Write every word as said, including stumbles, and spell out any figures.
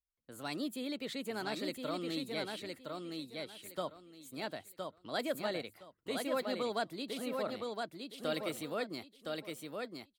Звоните или пишите на наш электронный ящик. На наш электронный ящик. Стоп. Снято. Стоп. Молодец, Снято. Валерик. Стоп. Ты Молодец, сегодня Валерик. был в отличной Ты форме. Был в отличной Только форме. сегодня. Только сегодня.